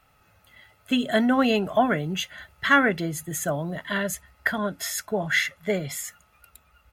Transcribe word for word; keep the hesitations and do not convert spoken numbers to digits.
The Annoying Orange parodies the song as "Can't Squash This".